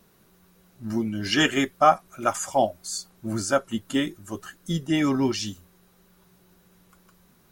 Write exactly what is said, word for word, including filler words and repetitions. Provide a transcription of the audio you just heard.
Vous ne gérez pas la France, vous appliquez votre idéologie.